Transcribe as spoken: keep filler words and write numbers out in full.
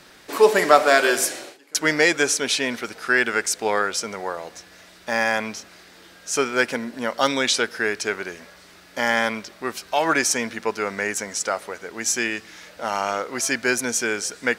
The cool thing about that is we made this machine for the creative explorers in the world, and so that they can, you know, unleash their creativity. And we've already seen people do amazing stuff with it. We see, uh, we see businesses make